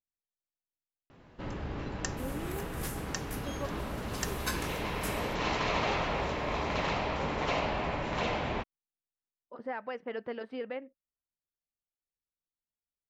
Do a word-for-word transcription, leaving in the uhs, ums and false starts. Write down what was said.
O sea, pues, pero te lo sirven.